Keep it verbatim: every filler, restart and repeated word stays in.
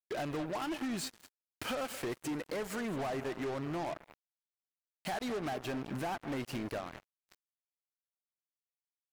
and the one who's perfect in every way that you're not. How do you imagine that meeting going?